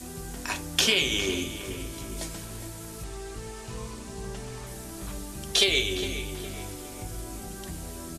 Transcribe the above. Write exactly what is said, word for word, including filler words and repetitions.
K. K.